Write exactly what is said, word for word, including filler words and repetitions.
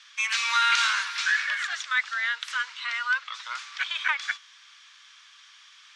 This is my grandson, Caleb. Okay. He had